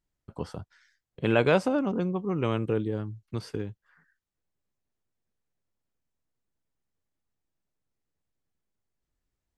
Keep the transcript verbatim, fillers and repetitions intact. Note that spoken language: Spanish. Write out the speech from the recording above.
cosas. En la casa no tengo problema en realidad, no sé.